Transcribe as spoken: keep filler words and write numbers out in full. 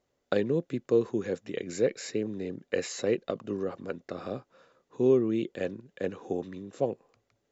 I know people who have the exact same name as Syed Abdulrahman Taha Ho Rui An and Ho Minfong